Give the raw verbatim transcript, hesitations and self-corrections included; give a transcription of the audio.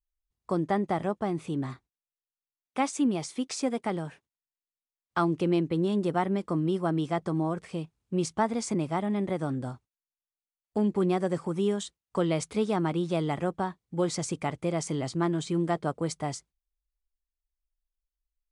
Con tanta ropa encima. Casi me asfixio de calor. Aunque me empeñé en llevarme conmigo a mi gato Mordge, mis padres se negaron en redondo. Un puñado de judíos, con la estrella amarilla en la ropa, bolsas y carteras en las manos y un gato a cuestas,